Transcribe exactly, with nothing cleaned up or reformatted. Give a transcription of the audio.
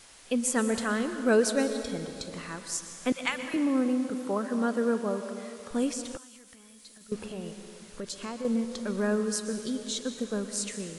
In summertime, Rose Red attended to the house, and every morning before her mother awoke, placed by her bed a bouquet, which had in it a rose from each of the rose trees.